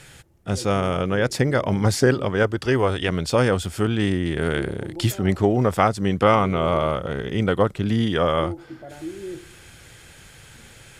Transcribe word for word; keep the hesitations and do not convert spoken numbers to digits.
Altså, når jeg tænker om mig selv og hvad jeg bedriver, jamen så er jeg jo selvfølgelig øh, gift med min kone og far til mine børn, og øh, en, der godt kan lide, og